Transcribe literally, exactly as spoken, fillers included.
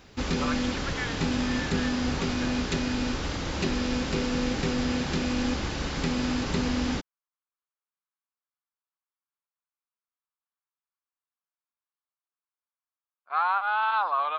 Ah, Laura